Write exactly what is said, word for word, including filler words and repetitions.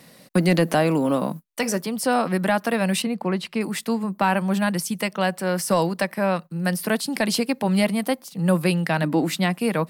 Hodně detailů, no. Tak zatímco vibrátory Venušiny kuličky už tu pár možná desítek let jsou, tak menstruační kalíšek je poměrně teď novinka, nebo už nějaký rok.